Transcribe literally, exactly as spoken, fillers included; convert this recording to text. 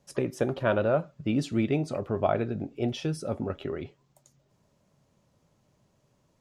States and Canada, these readings are provided in inches of mercury.